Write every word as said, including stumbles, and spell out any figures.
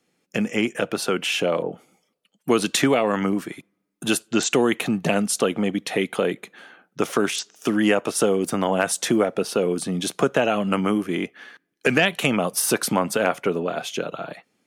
an eight episode show was a two hour movie. Just the story condensed, like maybe take like the first three episodes and the last two episodes and you just put that out in a movie. And that came out six months after The Last Jedi.